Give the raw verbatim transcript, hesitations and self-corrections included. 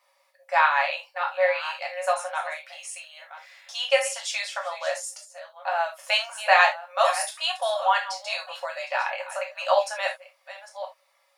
guy, not very, and is also not very P C. He gets to choose from a list of things that most people want to do before they die. It's like the ultimate